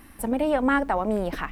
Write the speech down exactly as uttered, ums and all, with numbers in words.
จะไม่ได้เยอะมากแต่ว่ามีค่ะ